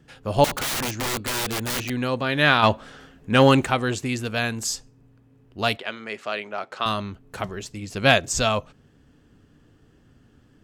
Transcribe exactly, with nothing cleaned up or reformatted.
The whole coverage is real good, and as you know by now, no one covers these events like M M A Fighting dot com covers these events. So